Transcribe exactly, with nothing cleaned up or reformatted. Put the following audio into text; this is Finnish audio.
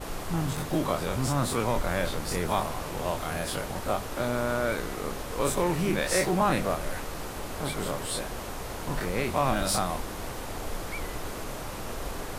kuukausi, jos mä sanon sulle Hawkeye Hazard, se ei vaan ollut Hawkeye Hazard, mutta öö, olisiko ollut Hives? Ei kun Money Brother. Olisiko se ollut se? Okei, paha mennä sanoa.